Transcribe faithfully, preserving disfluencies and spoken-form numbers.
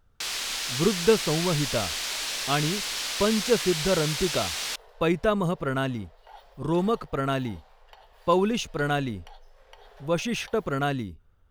वृद्ध संवहिता आणि पंचसिद्धरंतिका, पैतामह प्रणाली, रोमक प्रणाली, पौलिश प्रणाली, वशिष्ट प्रणाली